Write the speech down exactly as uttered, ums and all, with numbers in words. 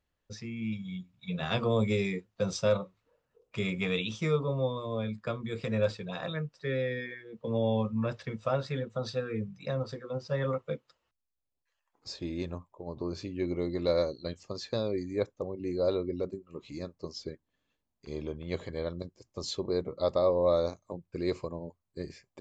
así y, y nada, como que pensar que, que brígido como el cambio generacional entre como nuestra infancia y la infancia de hoy en día, no sé qué pensáis al respecto. Sí, ¿no? Como tú decís, yo creo que la, la infancia de hoy día está muy ligada a lo que es la tecnología, entonces eh, los niños generalmente están súper atados a, a un teléfono, eh,